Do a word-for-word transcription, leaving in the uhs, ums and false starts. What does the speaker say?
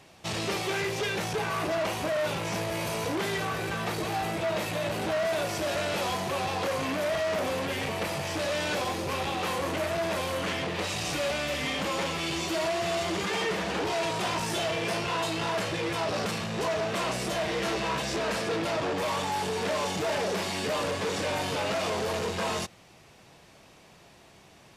You're the